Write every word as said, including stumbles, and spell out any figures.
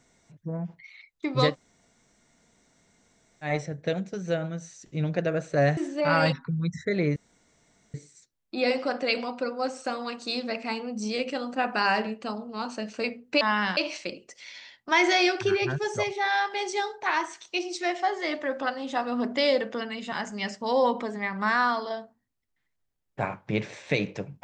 Hum. Que Já bom. faz há tantos anos e nunca dava certo. Pois é. Ai, fico muito feliz. E eu encontrei uma promoção aqui, vai cair no dia que eu não trabalho, então, nossa, foi Ah, perfeito. Mas aí eu queria que arrasou. você já me adiantasse o que que a gente vai fazer para eu planejar meu roteiro, planejar as minhas roupas, minha mala. Tá, perfeito.